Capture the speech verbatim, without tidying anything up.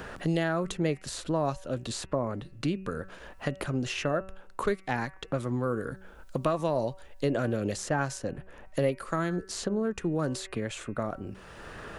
And now, to make the sloth of despond deeper, had come the sharp, quick act of a murder, above all, an unknown assassin, and a crime similar to one scarce forgotten.